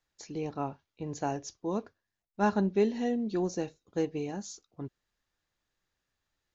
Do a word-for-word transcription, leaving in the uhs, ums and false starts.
Lehrer in Salzburg waren Wilhelm Joseph Revers und